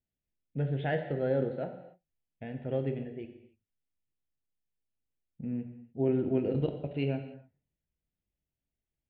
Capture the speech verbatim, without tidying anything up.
بس مش عايز تغيره صح؟ يعني انت راضي بالنتيجة. مم. وال... والإضافة فيها.